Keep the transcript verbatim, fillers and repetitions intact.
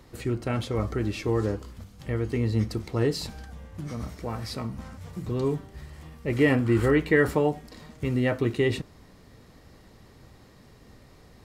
a few times, so I'm pretty sure that everything is into place. I'm gonna apply some glue. Again, be very careful in the application.